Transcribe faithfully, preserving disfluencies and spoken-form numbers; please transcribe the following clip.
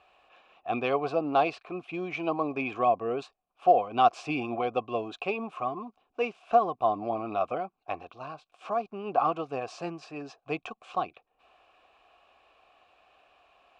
And there was a nice confusion among these robbers, for, not seeing where the blows came from, they fell upon one another, and at last, frightened out of their senses, they took flight.